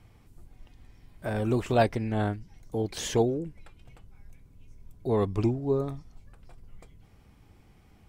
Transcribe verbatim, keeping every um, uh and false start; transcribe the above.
Uh, looks like an uh, old soul or a blue uh,